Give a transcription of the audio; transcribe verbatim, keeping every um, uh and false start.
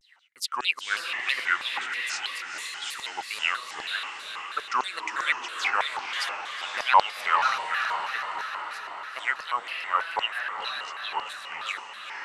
It's great. During the